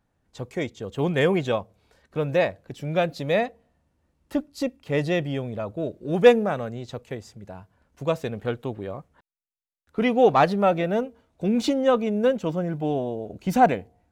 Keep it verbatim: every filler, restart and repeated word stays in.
적혀 있죠. 좋은 내용이죠. 그런데 그 중간쯤에 특집 게재 비용이라고 오백만 원이 적혀 있습니다. 부가세는 별도고요. 그리고 마지막에는 공신력 있는 조선일보 기사를